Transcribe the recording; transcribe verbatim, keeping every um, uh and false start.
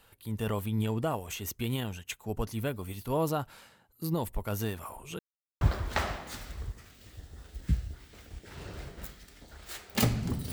Kinterowi nie udało się spieniężyć kłopotliwego wirtuoza, znów pokazywał, że